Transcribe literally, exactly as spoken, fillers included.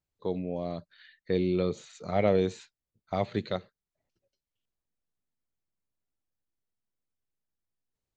como a el- los árabes, África.